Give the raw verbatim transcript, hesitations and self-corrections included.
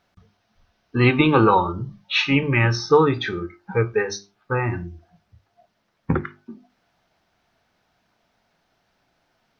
Living alone, she made solitude her best friend.